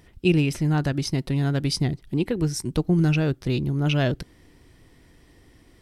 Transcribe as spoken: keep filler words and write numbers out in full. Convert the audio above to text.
Или если надо объяснять, то не надо объяснять. Они как бы только умножают трение, умножают.